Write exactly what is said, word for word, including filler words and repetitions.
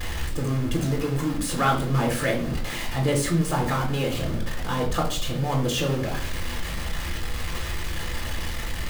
The room took little groups surrounded my friend, and as soon as I got near him, I touched him on the shoulder.